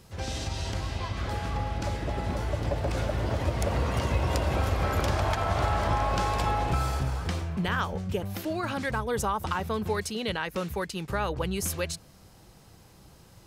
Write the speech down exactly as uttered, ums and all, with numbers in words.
Now, get four hundred dollars off iPhone fourteen and iPhone fourteen Pro when you switch